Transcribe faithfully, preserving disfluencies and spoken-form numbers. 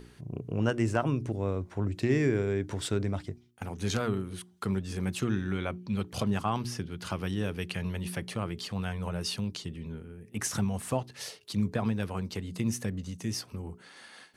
on a des armes pour, pour lutter et pour se démarquer. Alors déjà, comme le disait Mathieu, le, la, notre première arme, c'est de travailler avec une manufacture avec qui on a une relation qui est d'une extrêmement forte, qui nous permet d'avoir une qualité, une stabilité sur nos